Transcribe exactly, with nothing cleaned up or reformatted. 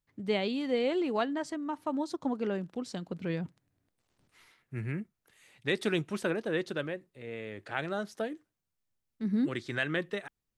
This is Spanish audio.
de ahí de él igual nacen más famosos como que los impulsa, encuentro yo. Ujú. De hecho, lo impulsa Greta. De hecho, también eh, Gangnam Style, Uh -huh. originalmente